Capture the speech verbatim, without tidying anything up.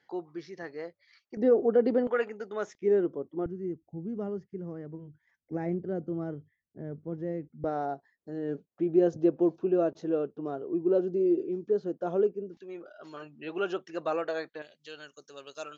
খুব বেশি থাকে। কিন্তু ওটা ডিপেন্ড করে কিন্তু তোমার স্কিলের উপর। তোমার যদি খুবই ভালো স্কিল হয় এবং ক্লায়েন্টরা তোমার অ্যা প্রজেক্ট বা অ্যা প্রিভিয়াস যে পোর্টফোলিও আছিল তোমার ওইগুলা যদি ইমপ্রেস হয় তাহলে কিন্তু তুমি আ মানে রেগুলার জব থেকে ভালো টাকা একটা জেনারেট করতে পারবে। কারণ